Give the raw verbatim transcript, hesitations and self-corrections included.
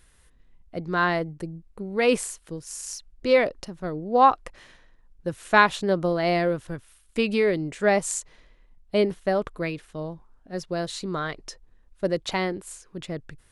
admired the graceful spirit of her walk, the fashionable air of her figure and dress, and felt grateful, as well she might, for the chance which had